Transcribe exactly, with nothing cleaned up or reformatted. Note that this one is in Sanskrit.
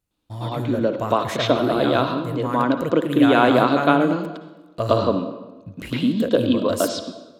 माड्युलर् पाकशालायाः निर्माणप्रक्रियायाः कारणात् अहं भीतः इव अस्मि।